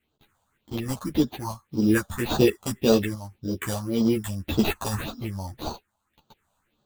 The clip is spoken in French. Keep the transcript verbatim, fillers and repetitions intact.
Il n'écoutait point, il l'approchait éperdument, le cœur noyé d'une tristesse immense.